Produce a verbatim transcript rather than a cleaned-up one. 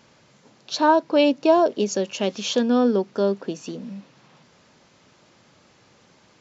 Char Kway Teow IS A Traditional Local Cuisine